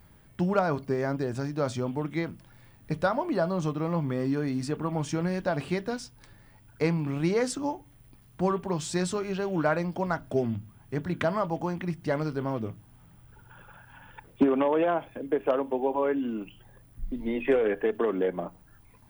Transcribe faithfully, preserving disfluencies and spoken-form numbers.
postura de ustedes ante esa situación? Porque estábamos mirando nosotros en los medios y dice promociones de tarjetas en riesgo por proceso irregular en CONACOM. Explicarnos un poco en cristiano este tema, doctor. Sí, bueno, voy a empezar un poco por el inicio de este problema.